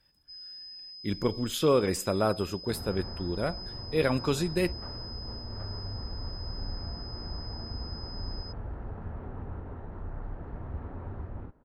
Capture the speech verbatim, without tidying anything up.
Il propulsore installato su questa vettura era un cosiddetto